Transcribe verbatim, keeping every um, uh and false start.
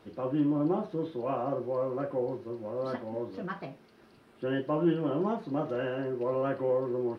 J'ai pas vu maman ce soir, voilà la cause, voilà la cause. Ce matin. Je n'ai pas vu maman ce matin, voilà la cause.